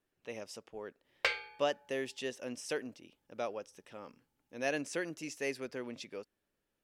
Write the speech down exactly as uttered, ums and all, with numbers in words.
they have support. But there's just uncertainty about what's to come. And that uncertainty stays with her when she goes.